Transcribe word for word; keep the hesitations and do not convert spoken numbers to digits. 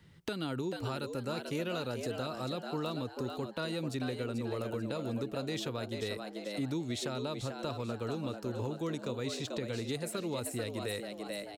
ಕುಟ್ಟನಾಡು ಭಾರತದ ಕೇರಳ ರಾಜ್ಯದ ಅಲಪ್ಪುಳ ಮತ್ತು ಕೊಟ್ಟಾಯಂ ಜಿಲ್ಲೆಗಳನ್ನು ಒಳಗೊಂಡ ಒಂದು ಪ್ರದೇಶವಾಗಿದೆ. ಇದು ವಿಶಾಲ ಭತ್ತ ಹೊಲಗಳು ಮತ್ತು ಭೌಗೋಳಿಕ ವೈಶಿಷ್ಟ್ಯಗಳಿಗೆ ಹೆಸರುವಾಸಿಯಾಗಿದೆ.